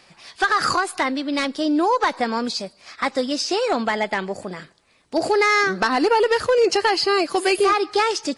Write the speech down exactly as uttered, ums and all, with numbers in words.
فقط خواستم ببینم که این نوبت ما میشه. حتی یه شعرم بلدم بخونم. بخونم؟ بله بله بخونین، چه قشنگ. خب بگید. سرگشت